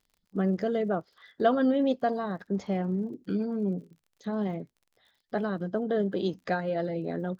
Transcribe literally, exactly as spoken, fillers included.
มันก็เลยแบบ แล้วมันไม่มีตลาดคุณแชมป์ อืม ใช่ ตลาดมันต้องเดินไปอีกไกล อะไรอย่างเงี้ย แล้ว